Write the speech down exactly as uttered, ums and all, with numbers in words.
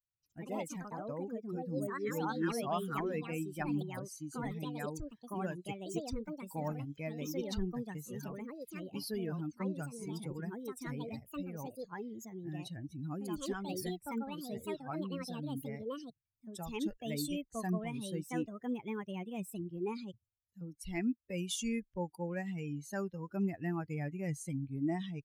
或者係察覺到佢同會所考慮嘅任何事情係有呢個直接個人嘅利益衝突嘅時候咧，必須要向工作小組咧係誒披露，誒詳情可以參與咧申報稅資台面上面嘅作出利益申報稅資。收到今日咧，我哋有啲嘅成員咧係就請秘書報告咧係收到今日咧，我哋有啲嘅成員咧係